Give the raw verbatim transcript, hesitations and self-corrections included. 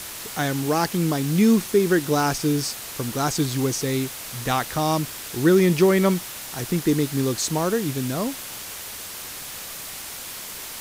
I am rocking my new favorite glasses from glasses U S A dot com. Really enjoying them. I think they make me look smarter, even though